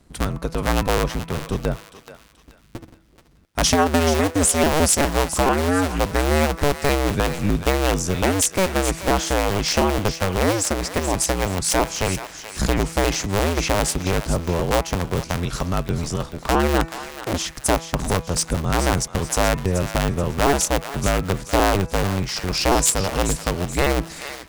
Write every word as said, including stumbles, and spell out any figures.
רוטמן, כתבנו בוושינגטון, תודה. אשר במילת רוסיה ואוקראינה, ולדימיר פוטין ולודימיר זלנסקי במפגש הראשון בפריז, המסכם על סבב נוסף של חילופי שבויים בשאר הסוגיות הבוערות שנוגעות למלחמה במזרח אוקראינה. יש קצת פחות הסכמה מאז פרצה ב-אלפיים וארבע עשרה, כבר גבתה יותר מ-שלושה עשר אלף הרוגים